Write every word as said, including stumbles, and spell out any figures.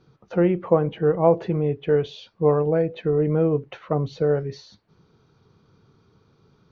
Three-pointer altimeters were later removed from service.